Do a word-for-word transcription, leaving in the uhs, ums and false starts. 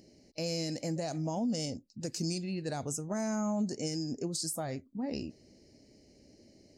And in that moment, the community that I was around, and it was just like, wait,